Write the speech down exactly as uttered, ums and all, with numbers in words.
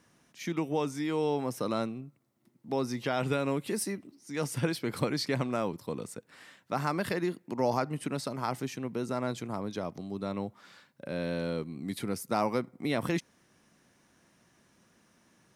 شلوغ بازی و مثلا بازی کردن و کسی زیاد سرش به کارش گرم نبود خلاصه و همه خیلی راحت میتونستن حرفشون رو بزنن چون همه جوان بودن و میتونست در واقع میگم خیلی